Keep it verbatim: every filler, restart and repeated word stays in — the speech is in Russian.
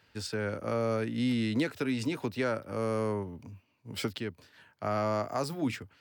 И некоторые из них вот я все-таки озвучу.